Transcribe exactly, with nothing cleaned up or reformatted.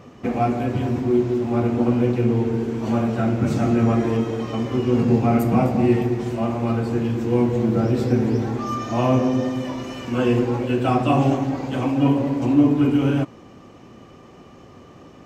बाद में भी हमको हमारे मोहल्ले के लोग, हमारे जान पहचानने वाले हमको जो है मुबारकबाद दिए और हमारे से दुआ की गुजारिश करें। और मैं ये चाहता हूँ कि हम लोग हम लोग तो जो है